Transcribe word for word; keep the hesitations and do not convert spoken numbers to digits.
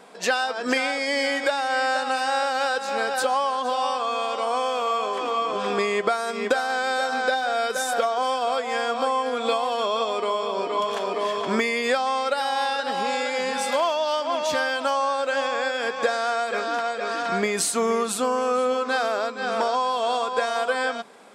جب میدن عجن طاها رو میبندن دستای مولا رو میارن هیزم کنار در میسوزونن مادر